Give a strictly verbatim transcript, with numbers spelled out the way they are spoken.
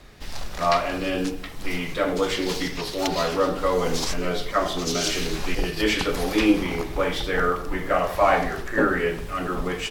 Uh, and then the demolition would be performed by Remco, and, and as Councilman mentioned, in addition to the lien being placed there, we've got a five-year period under which